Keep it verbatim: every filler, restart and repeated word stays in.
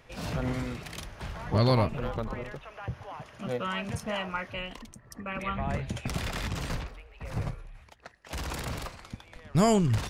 Allora. I'm going to market by one. No!